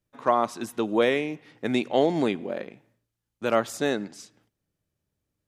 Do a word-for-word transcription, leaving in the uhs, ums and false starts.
the cross is the way and the only way that our sins